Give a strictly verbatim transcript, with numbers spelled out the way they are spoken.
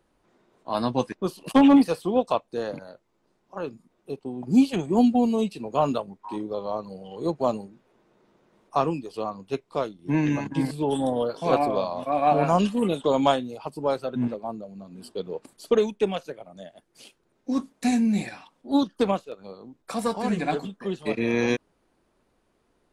穴場で。その店すごかって、あれ、えっと、にじゅうよんぶんのいちのガンダムっていうかが、あの、よくあの、あるんですよ。あの、でっかい、実像のやつが、もう何十年か前に発売されてたガンダムなんですけど、それ売ってましたからね。売ってんねや。売ってましたね。飾ってるんじゃなくて。びっくりしました。